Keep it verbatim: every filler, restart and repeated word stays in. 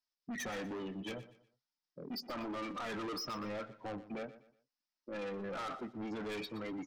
üç ay boyunca. İstanbul'dan ayrılırsam eğer komple e, artık vize değiştirmeyi